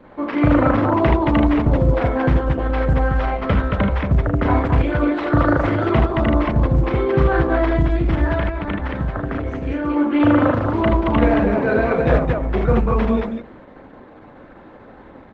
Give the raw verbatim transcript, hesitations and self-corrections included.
Bukan